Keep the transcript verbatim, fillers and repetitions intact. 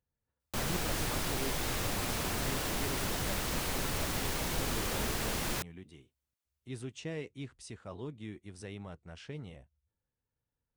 людей. Изучая их психологию и взаимоотношения,